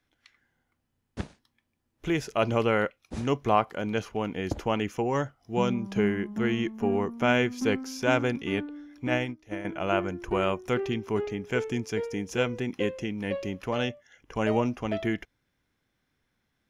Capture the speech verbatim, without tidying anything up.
Place another note block, and this one is twenty-four. one, two, three, four, five, six, seven, eight, nine, ten, eleven, twelve, thirteen, fourteen, fifteen, sixteen, seventeen, eighteen, nineteen, twenty, twenty-one, twenty-two.